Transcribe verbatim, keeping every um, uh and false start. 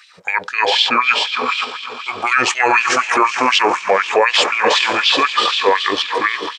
podcast series. It brings one of the three characters of my class, B M seventy-six, uh, as a kid.